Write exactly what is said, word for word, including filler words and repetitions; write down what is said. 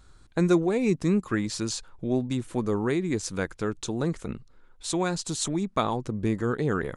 And the way it increases will be for the radius vector to lengthen, so as to sweep out a bigger area.